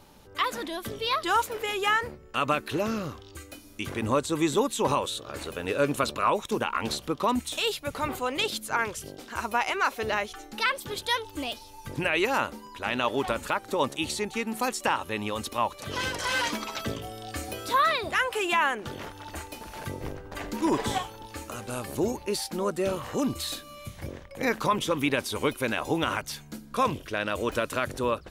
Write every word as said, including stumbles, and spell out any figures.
Also dürfen wir? Dürfen wir, Jan? Aber klar. Ich bin heute sowieso zu Hause. Also wenn ihr irgendwas braucht oder Angst bekommt... Ich bekomme vor nichts Angst. Aber Emma vielleicht. Ganz bestimmt nicht. Naja, kleiner roter Traktor und ich sind jedenfalls da, wenn ihr uns braucht. Toll! Danke, Jan. Gut. Aber wo ist nur der Hund? Er kommt schon wieder zurück, wenn er Hunger hat. Komm, kleiner roter Traktor.